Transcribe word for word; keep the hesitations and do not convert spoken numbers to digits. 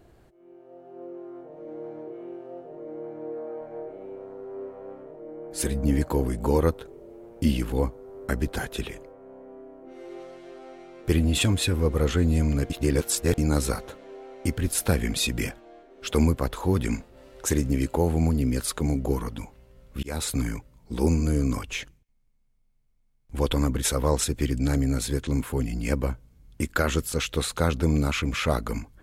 Средневековый город и его обитатели. Перенесемся воображением на пятьдесят лет назад и представим себе, что мы подходим к средневековому немецкому городу в ясную лунную ночь. Вот он обрисовался перед нами на светлом фоне неба, и кажется, что с каждым нашим шагом